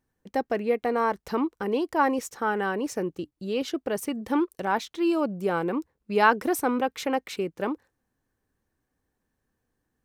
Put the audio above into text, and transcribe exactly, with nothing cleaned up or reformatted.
पर्यटनार्थम् अनेकानि स्थानानि सन्ति, येषु प्रसिद्धं राष्ट्रियोद्यानं, व्याघ्रसंरक्षणक्षेत्रं